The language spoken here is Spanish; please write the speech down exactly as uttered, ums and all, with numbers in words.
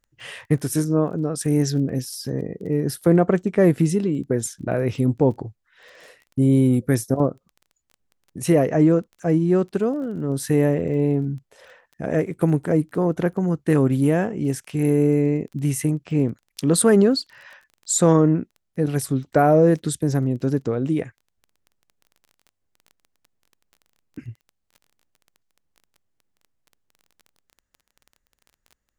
Entonces, no, no sé, es un- es, eh, es- fue una práctica difícil y pues la dejé un poco. Y pues no, sí, hay, hay, o- hay otro, no sé, em, hay como que hay co- otra como teoría y es que dicen que los sueños son el resultado de tus pensamientos de todo el día.